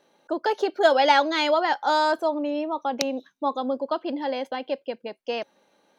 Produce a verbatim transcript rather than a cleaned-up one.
กูก็คิดเผื่อไว้แล้วไงว่าแบบเออทรงนี้เหมาะกับดีมเหมาะกับมึงกูก็ Pinterest ไว้เก็บเก็บเก็บเก็บ